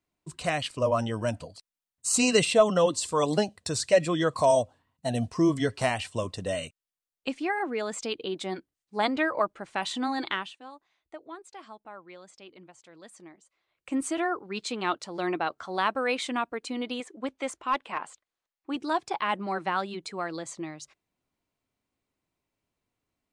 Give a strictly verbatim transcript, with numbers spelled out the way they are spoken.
cash flow on your rentals. See the show notes for a link to schedule your call and improve your cash flow today. If you're a real estate agent, lender, or professional in Asheville that wants to help our real estate investor listeners, consider reaching out to learn about collaboration opportunities with this podcast. We'd love to add more value to our listeners